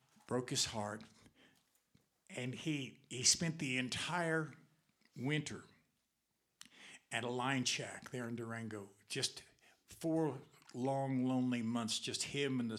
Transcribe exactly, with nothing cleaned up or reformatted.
broke his heart, and he he spent the entire winter at a line shack there in Durango, just four long, lonely months, just him and the